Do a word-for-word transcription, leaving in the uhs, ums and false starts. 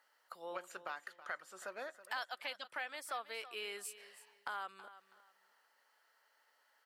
called? What's the back premises of it? Uh, okay, the premise of it is um,